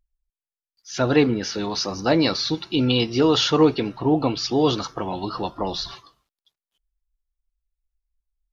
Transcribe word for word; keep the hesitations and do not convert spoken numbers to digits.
Со времени своего создания Суд имеет дело с широким кругом сложных правовых вопросов.